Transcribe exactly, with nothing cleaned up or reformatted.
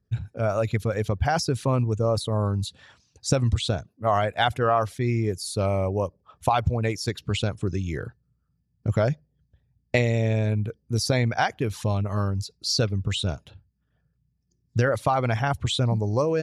Uh, like if a, if a passive fund with us earns seven percent, all right, after our fee, it's uh, what, five point eight six percent for the year. Okay. And the same active fund earns seven percent. They're at five and a half percent on the low